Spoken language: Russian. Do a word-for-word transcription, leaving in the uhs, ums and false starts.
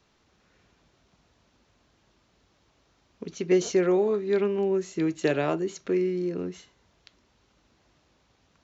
у тебя серова вернулась и у тебя радость появилась